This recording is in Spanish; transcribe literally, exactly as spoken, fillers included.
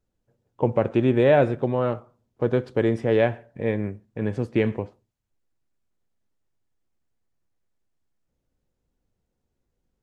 compartir ideas de cómo fue tu experiencia allá en, en esos tiempos.